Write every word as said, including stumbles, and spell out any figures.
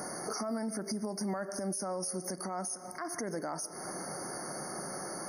common for people to mark themselves with the cross after the gospel.